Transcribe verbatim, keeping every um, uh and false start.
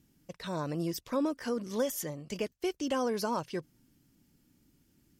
dot com and use promo code LISTEN to get fifty dollars off your